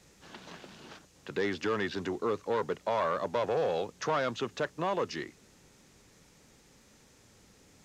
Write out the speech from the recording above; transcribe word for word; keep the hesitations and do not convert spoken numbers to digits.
Today's journeys into Earth orbit are, above all, triumphs of technology.